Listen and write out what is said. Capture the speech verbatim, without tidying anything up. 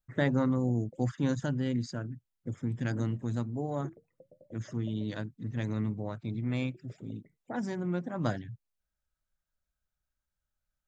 pegando confiança dele, sabe? Eu fui entregando coisa boa, eu fui a- entregando um bom atendimento, fui fazendo o meu trabalho.